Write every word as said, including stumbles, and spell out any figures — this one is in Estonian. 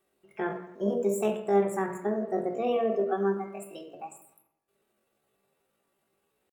ka ehitussektor saaks kasutada tööjõudu kolmandatest riikidest.